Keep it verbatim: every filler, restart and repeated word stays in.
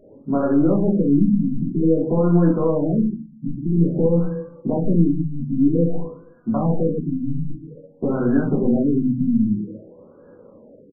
maravilloso, que el polvo y todo, ¿no? Y después va a ser va a ser maravilloso, como